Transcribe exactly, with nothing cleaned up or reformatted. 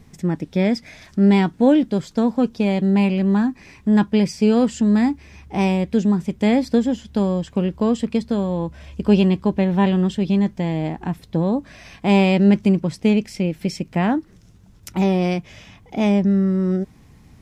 με απόλυτο στόχο και μέλημα να πλαισιώσουμε ε, τους μαθητές τόσο στο σχολικό όσο και στο οικογενειακό περιβάλλον όσο γίνεται αυτό, ε, με την υποστήριξη φυσικά. Ε, ε,